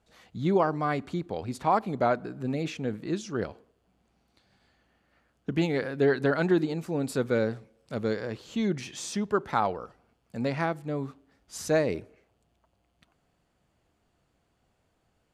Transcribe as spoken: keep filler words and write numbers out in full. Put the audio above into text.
You are my people. He's talking about the nation of Israel. They're being a, they're they're under the influence of a of a, a huge superpower, and they have no say.